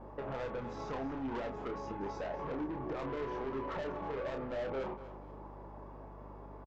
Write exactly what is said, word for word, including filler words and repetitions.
Have I done so many reps for a single set? Let me do dumbbell shoulder press for another